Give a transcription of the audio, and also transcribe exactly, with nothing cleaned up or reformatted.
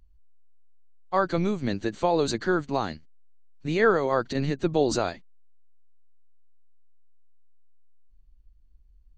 Arc, a movement that follows a curved line. The arrow arced and hit the bullseye.